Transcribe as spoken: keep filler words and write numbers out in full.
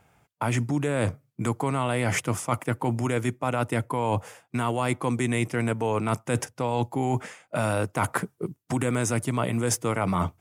až bude dokonalej, až to fakt jako bude vypadat jako na Y Combinator nebo na TED Talku, tak budeme za těma investorama.